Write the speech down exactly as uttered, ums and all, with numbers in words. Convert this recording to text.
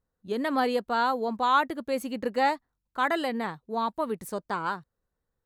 என்ன மாரியப்பா உன் பாட்டுக்கு பேசிக்கிட்டு இருக்க, கடல் என்ன உன் அப்பன் வீட்டு சொத்தா?